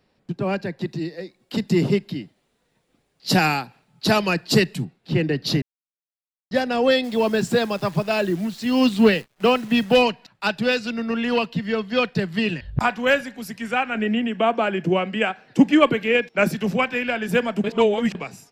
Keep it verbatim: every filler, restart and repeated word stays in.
tutawacha kiti, kiti hiki cha chama chetu kiende chini. Jana wengi wamesema tafadhali msiuzwe, don't be bought. Hatuwezi nunuliwa kivyo vyote vile. Hatuwezi kusikizana ni nini baba alituambia tukiwa peke yetu, na situfuate ile alisema tu basi.